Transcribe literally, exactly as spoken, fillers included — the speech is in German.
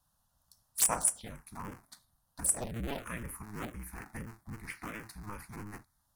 Saskia glaubt, dass er nur eine von Loki-Verbänden gesteuerte Marionette